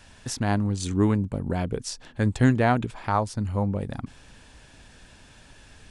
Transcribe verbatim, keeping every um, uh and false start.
This man was ruined by rabbits and turned out of house and home by them.